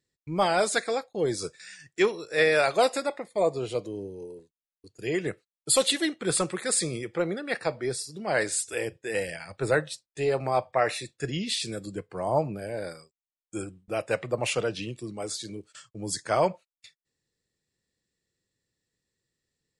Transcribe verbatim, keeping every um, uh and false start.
Mas aquela coisa. Eu, é, agora até dá pra falar do, já do, do trailer. Eu só tive a impressão, porque assim, pra mim na minha cabeça e tudo mais, é, é, apesar de ter uma parte triste, né, do The Prom, né, dá até pra dar uma choradinha e tudo mais assistindo o musical.